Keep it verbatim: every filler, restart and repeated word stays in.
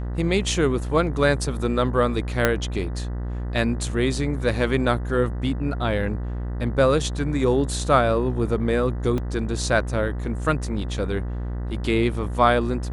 He made sure with one glance of the number on the carriage gate, and, raising the heavy knocker of beaten iron, embellished in the old style with a male goat and a satyr confronting each other, he gave a violent